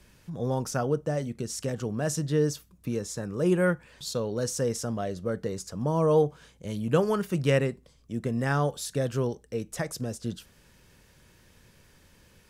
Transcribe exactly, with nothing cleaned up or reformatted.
Alongside with that, you could schedule messages via send later. So let's say somebody's birthday is tomorrow and you don't want to forget it. You can now schedule a text message.